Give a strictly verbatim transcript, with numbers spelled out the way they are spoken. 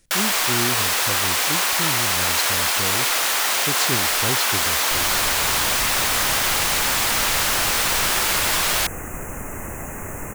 E three has covered eighteen miles that day. It seems twice the distance.